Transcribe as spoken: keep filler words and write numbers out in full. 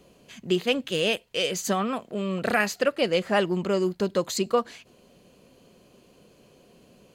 dicen que eh, son un rastro que deja algún producto tóxico